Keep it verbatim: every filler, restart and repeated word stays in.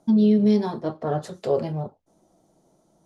何有名なんだったらちょっとでも